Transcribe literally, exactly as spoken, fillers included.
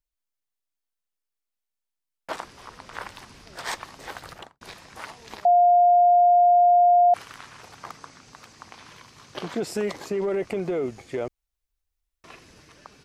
Just see see what it can do, Jim.